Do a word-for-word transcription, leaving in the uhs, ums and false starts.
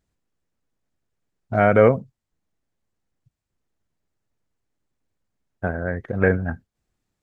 À, đúng. Trời ơi, cái lên